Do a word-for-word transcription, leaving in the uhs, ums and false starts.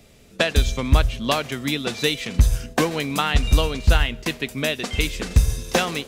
Betters for much larger realizations, growing mind-blowing scientific meditations. Tell me